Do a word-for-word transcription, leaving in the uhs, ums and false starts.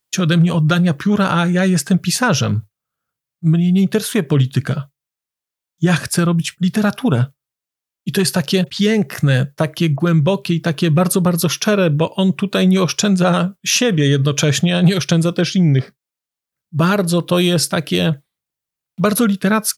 ode mnie oddania pióra, a ja jestem pisarzem. Mnie nie interesuje polityka. Ja chcę robić literaturę. I to jest takie piękne, takie głębokie i takie bardzo, bardzo szczere, bo on tutaj nie oszczędza siebie jednocześnie, a nie oszczędza też innych. Bardzo to jest takie, bardzo literackie.